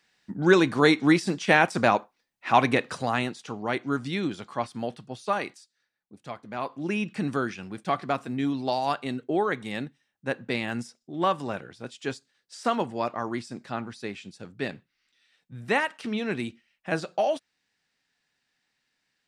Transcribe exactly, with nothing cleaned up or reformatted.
really great recent chats about how to get clients to write reviews across multiple sites. We've talked about lead conversion. We've talked about the new law in Oregon that bans love letters. That's just some of what our recent conversations have been. That community has also